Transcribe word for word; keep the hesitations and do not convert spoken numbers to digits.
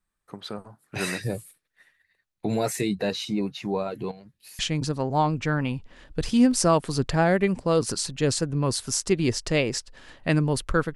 comme ça, jamais. Pour moi, c'est Itachi Uchiwa, donc. Of a long journey, but he himself was attired in clothes that suggested the most fastidious taste and the most perfect